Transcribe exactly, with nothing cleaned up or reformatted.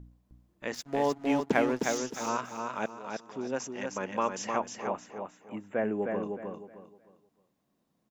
As more new parents, parents are, I'm, I'm clueless, and my mom's help was invaluable.